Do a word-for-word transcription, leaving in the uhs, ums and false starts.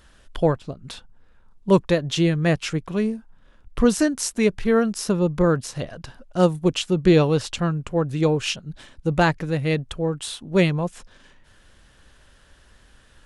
Portland, looked at geometrically, presents the appearance of a bird's head, of which the bill is turned toward the ocean, the back of the head towards Weymouth,